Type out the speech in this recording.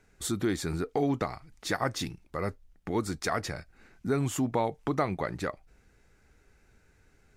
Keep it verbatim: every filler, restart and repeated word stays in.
是对婶婶殴打、夹紧，把她脖子夹起来，扔书包，不当管教。